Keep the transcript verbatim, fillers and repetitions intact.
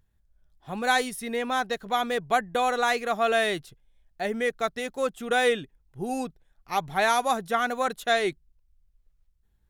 हमरा ई सिनेमा देखबामे बड्ड डर लागि रहल अछि। एहिमे कतेको चुड़ैल, भूत आ भयावह जानवर छैक।